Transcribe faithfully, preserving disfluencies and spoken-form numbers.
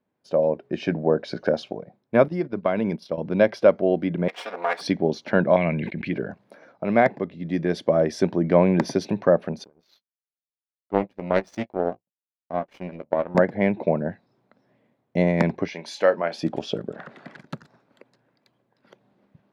installed, it should work successfully. Now that you have the binding installed, the next step will be to make sure that MySQL is turned on on your computer. On a MacBook, you can do this by simply going to System Preferences, going to the MySQL option in the bottom right-hand corner, and pushing Start MySQL Server.